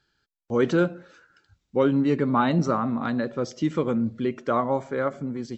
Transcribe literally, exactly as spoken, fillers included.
Heute wollen wir gemeinsam einen etwas tieferen Blick darauf werfen, wie sich